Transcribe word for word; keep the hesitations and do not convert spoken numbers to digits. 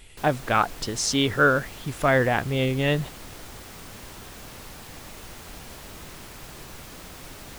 I've got to see her. He fired at me again.